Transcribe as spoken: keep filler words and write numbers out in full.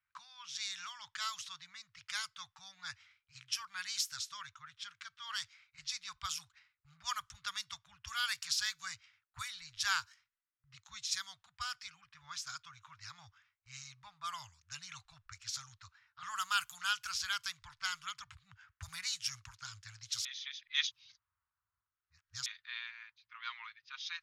Così l'Olocausto dimenticato con il giornalista, storico, ricercatore Egidio Pasuc. Un buon appuntamento culturale che segue quelli già di cui ci siamo occupati. L'ultimo è stato, ricordiamo, il Bombarolo, Danilo Coppi, che saluto. Allora Marco, un'altra serata importante, un altro pomeriggio importante alle diciassette. Sì, sì, sì. Eh, eh, ci troviamo alle diciassette.